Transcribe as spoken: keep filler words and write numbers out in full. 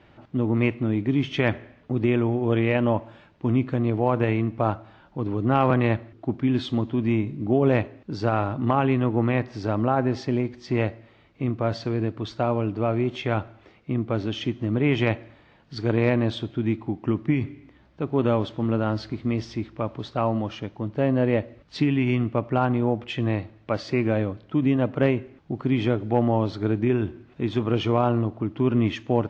nogometno igrišče, v delu urejeno ponikanje vode in pa odvodnavanje. Kupili smo tudi gole za mali nogomet, za mlade selekcije in pa seveda postavili dva večja in pa zaščitne mreže. Zgrajene so tudi klopi, tako da v spomladanskih mesecih pa postavimo še kontejnerje. Cilji in pa plani občine pa segajo tudi naprej. V Križah bomo zgradili izobraževalno-kulturni šport